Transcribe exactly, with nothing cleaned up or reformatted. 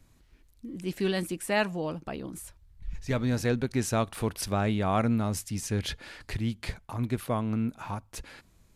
Sie fühlen sich sehr wohl bei uns. Sie haben ja selber gesagt, vor zwei Jahren, als dieser Krieg angefangen hat,